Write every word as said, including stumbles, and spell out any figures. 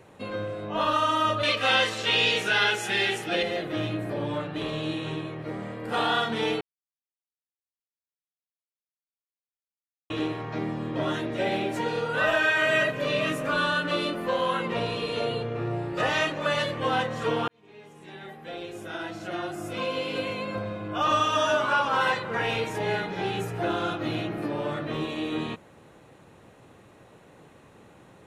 Oh, because Jesus is living for me, coming. One day to earth he's coming for me, and with what joy his dear face I shall see. Oh, how I praise him, he's coming for me.